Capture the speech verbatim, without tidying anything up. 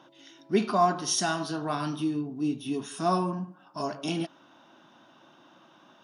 Record the sounds around you with your phone or any